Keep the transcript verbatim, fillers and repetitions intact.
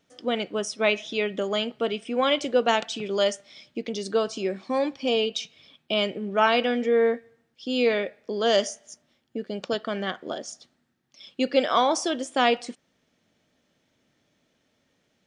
when it was right here, the link, but if you wanted to go back to your list, you can just go to your home page, and right under here, lists, you can click on that list. You can also decide to